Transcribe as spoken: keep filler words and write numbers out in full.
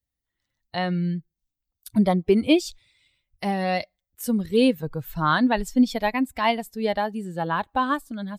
Ähm, und dann bin ich äh, zum Rewe gefahren, weil das finde ich ja da ganz geil, dass du ja da diese Salatbar hast und dann hast